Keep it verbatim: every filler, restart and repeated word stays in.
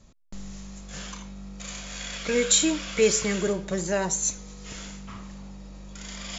включи песню группы заз